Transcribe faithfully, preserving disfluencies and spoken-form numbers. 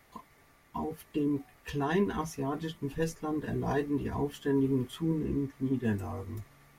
Auf dem kleinasiatischen Festland erleiden die Aufständischen zunehmend Niederlagen.